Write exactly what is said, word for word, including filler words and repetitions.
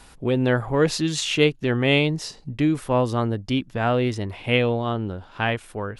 When their horses shake their manes, dew falls on the deep valleys and hail on the high forests.